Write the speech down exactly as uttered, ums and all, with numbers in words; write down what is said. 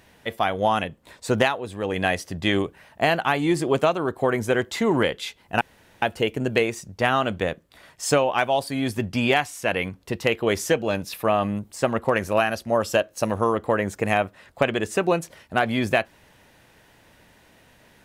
if I wanted. So that was really nice to do. And I use it with other recordings that are too rich, and I've taken the bass down a bit. So I've also used the D S setting to take away sibilance from some recordings. Alanis Morissette, some of her recordings can have quite a bit of sibilance, and I've used that